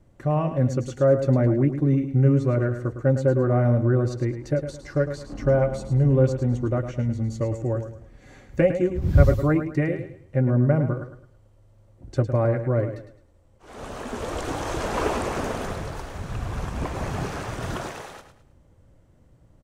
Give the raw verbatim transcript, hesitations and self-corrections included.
Come and subscribe to my weekly newsletter for Prince Edward Island real estate tips, tricks, traps, new listings, reductions, and so forth. Thank you. Have a great day, and remember to buy it right.